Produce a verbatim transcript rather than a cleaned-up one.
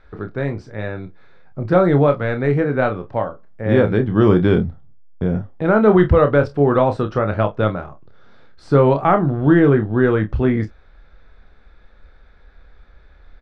different things. And I'm telling you what, man, they hit it out of the park. And, yeah, they really did. Yeah. And I know we put our best forward also trying to help them out. So I'm really, really pleased.